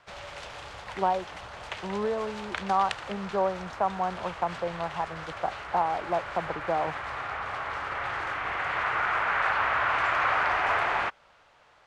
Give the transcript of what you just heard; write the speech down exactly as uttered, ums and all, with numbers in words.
like really not enjoying someone or something, or having to uh, let somebody go.